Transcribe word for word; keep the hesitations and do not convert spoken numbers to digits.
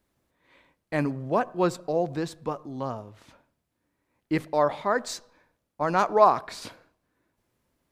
And what was all this but love? If our hearts are not rocks,